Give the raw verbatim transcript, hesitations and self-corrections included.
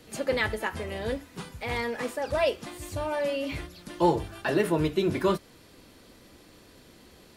Took a nap this afternoon, and I slept late. Sorry. Oh, I left for meeting because